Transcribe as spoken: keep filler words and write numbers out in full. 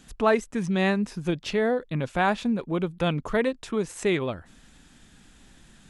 spliced his man to the chair in a fashion that would have done credit to a sailor.